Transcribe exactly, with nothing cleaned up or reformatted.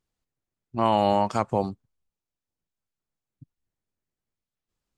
อ๋อครับผม